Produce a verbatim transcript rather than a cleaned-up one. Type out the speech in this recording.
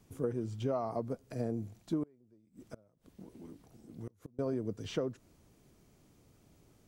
for his job and doing the, uh, we're familiar with the show